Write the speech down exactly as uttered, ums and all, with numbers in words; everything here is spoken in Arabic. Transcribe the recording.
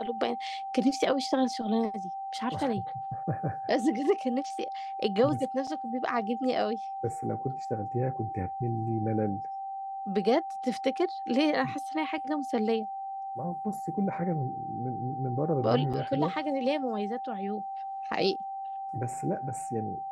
ربنا كان نفسي قوي اشتغل الشغلانه دي، مش عارفه ليه، بس كده كان نفسي الجو ذات نفسه كان بيبقى عاجبني قوي. بس لو كنت اشتغلتيها كنت هتملي ملل. بجد تفتكر ليه؟ انا حاسه ان هي حاجه مسليه. ما هو بص، كل حاجه من من, من بره بتبان بقول إن هي كل حلوه، حاجه ليها مميزات وعيوب حقيقي. بس لا بس يعني